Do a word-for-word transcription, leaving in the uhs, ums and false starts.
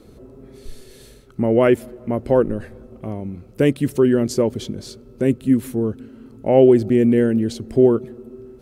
My wife, my partner, um, thank you for your unselfishness. Thank you for always being there and your support.